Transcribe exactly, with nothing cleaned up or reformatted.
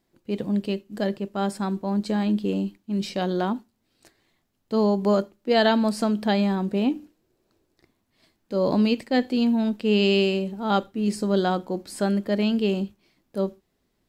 फिर उनके घर के पास हम पहुंच जाएंगे इंशाल्लाह। तो बहुत प्यारा मौसम था यहाँ पे। तो उम्मीद करती हूँ कि आप भी इस व्लॉग को पसंद करेंगे। तो